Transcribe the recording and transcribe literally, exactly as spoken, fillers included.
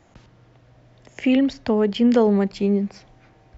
фильм сто один далматинец